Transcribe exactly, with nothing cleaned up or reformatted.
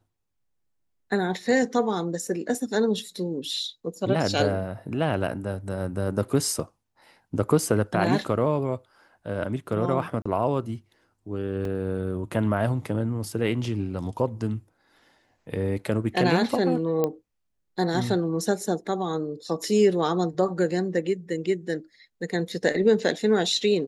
انا عارفاه طبعا، بس للاسف انا ما شفتوش، ما لا اتفرجتش عليه. ده لا لا ده ده ده ده قصة. ده قصة، ده بتاع انا أمير عارف. كرارة. آه، أمير كرارة اه. وأحمد العوضي و... وكان معاهم كمان ممثلة إنجل مقدم. آه، كانوا انا بيتكلموا عارفه طبعا. انه انا عارفه مم. انه مسلسل طبعا خطير، وعمل ضجه جامده جدا جدا. ده كان في تقريبا في ألفين وعشرين.